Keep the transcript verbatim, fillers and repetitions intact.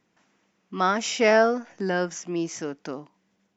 Machelle loves Mee Soto